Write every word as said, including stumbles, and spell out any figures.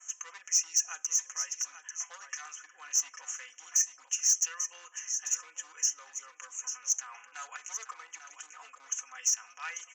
Profile P Cs at this price point only comes with one S I C of eight gigs, which is terrible and it's going to slow your performance down. Now I do recommend you putting on Customize and Buy